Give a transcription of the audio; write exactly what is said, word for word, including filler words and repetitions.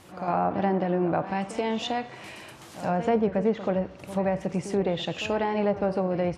rendelünk be a páciensek. Az egyik az iskolai fogászati szűrések során, illetve az óvodai